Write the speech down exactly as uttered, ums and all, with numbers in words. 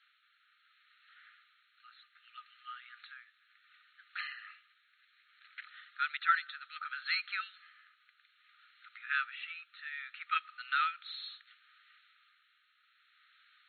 Possible level nine, too. Going to be turning to the book of Ezekiel. Hope you have a sheet to keep up with the notes.